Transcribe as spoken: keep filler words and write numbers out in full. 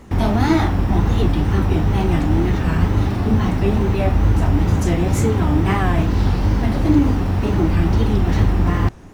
แต่ว่าหมอเห็นถึงความเปลี่ยนแปลงอย่างนี้นะคะคุณหมายก็ยังเรียกสามารถที่จะเรียกชื่อน้องได้มันก็เป็นเป็นหนทางที่ดีนะคะคุณป้า